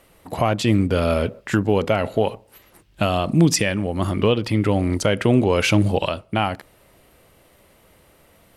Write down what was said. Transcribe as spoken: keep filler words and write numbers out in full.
跨境的直播带货。呃，目前我们很多的听众在中国生活，那